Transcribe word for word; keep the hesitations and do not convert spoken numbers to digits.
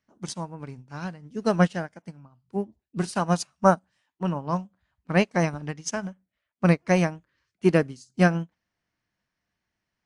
bersama pemerintah dan juga masyarakat yang mampu bersama-sama menolong mereka yang ada di sana. Mereka yang tidak bisa, yang